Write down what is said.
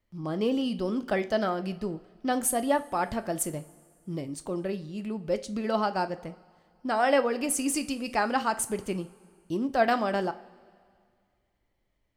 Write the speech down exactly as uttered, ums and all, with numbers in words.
ಮನೇಲಿ ಇದೊಂದ್ ಕಳ್ತನ ಆಗಿದ್ದು ನಂಗ್ ಸರ್ಯಾಗ್ ಪಾಠ ಕಲ್ಸಿದೆ. ನೆನ್ಸ್ಕೊಂಡ್ರೆ ಈಗ್ಲೂ ಬೆಚ್ಚ ಬೀಳೋ ಹಾಗಾಗತ್ತೆ. ನಾಳೆ ಒಳ್ಗೆ C C T V camera ಹಾಕ್ಸ್‌ಬಿಡ್ತೀನಿ. ಇನ್ ತಡ ಮಾಡಲ್ಲ.